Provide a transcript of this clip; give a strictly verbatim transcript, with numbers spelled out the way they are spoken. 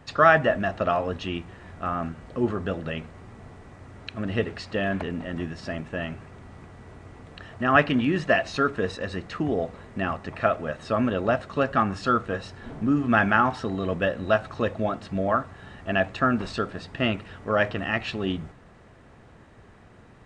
describe that methodology, um, overbuilding. I'm going to hit extend and, and do the same thing. Now I can use that surface as a tool now to cut with. So I'm going to left click on the surface, move my mouse a little bit, and left click once more, and I've turned the surface pink, where I can actually